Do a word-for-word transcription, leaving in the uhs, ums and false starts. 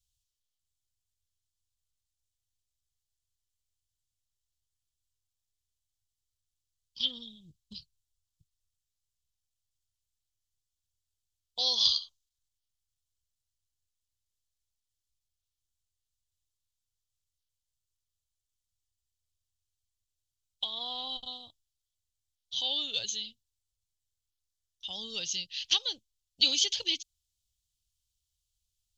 嗯，哦，哦，好恶心，好恶心。他们有一些特别